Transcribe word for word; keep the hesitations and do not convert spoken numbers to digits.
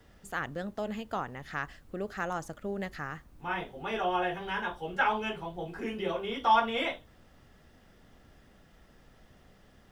สะอาดเบื้องต้นให้ก่อนนะคะคุณลูกค้ารอสักครู่นะคะไม่ผมไม่รออะไรทั้งนั้นอ่ะผมจะเอาเงินของผมคืนเดี๋ยวนี้ตอนนี้